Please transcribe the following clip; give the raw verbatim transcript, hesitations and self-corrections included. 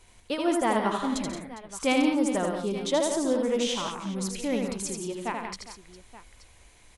It was that of a hunter, standing as though he had just delivered a shot and was peering to see the effect.